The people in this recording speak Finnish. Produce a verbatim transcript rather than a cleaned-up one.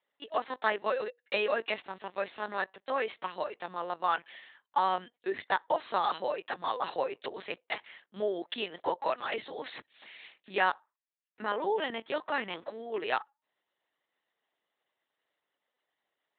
osata ei, voi, ei oikeastaan voi sanoa, että toista hoitamalla, vaan um, yhtä osaa hoitamalla hoituu sitten muukin kokonaisuus. Ja mä luulen, että jokainen kuulija